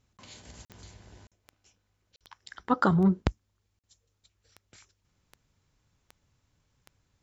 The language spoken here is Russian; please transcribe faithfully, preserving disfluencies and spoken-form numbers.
по кому